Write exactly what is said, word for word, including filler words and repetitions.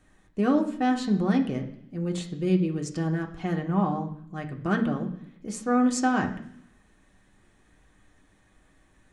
The old-fashioned blanket, in which the baby was done up head and all, like a bundle, is thrown aside.